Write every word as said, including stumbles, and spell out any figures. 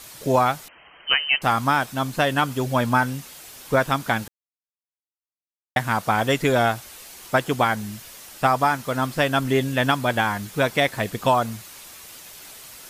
ครัวสามารถนำใส่น้ำอยู่ห้วยมันเพื่อทำการหาปลาได้เถื่อปัจจุบันชาวบ้านก็นำใส่น้ำลิ้นและน้ำบาดาลเพื่อแก้ไขไปก่อน